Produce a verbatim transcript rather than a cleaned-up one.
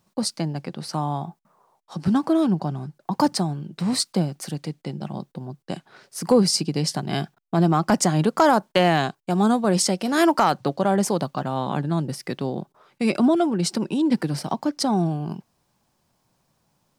こしてんだけどさ、危なくないのかな、赤ちゃんどうして連れてってんだろうと思って、すごい不思議でしたね。まあでも赤ちゃんいるからって山登りしちゃいけないのかって怒られそうだからあれなんですけど、いや山登りしてもいいんだけどさ、赤ちゃん